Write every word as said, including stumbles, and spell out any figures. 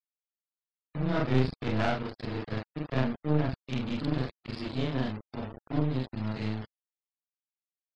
Una vez pelado se le practican unas hendiduras que se llenan con puños de madera.